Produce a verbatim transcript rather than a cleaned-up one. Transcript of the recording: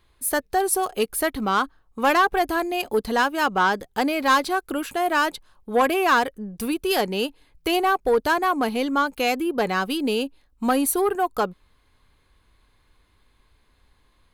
સત્તરસો એકસઠમાં વડાપ્રધાનને ઉથલાવ્યા બાદ અને રાજા કૃષ્ણરાજ વોડેયાર દ્વિતીયને તેના પોતાના મહેલમાં કેદી બનાવીને મૈસૂરનો કબ